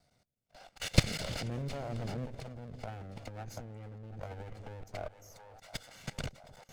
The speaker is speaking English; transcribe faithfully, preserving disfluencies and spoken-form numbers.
Member of an independent band harassing the enemy by radio attacks.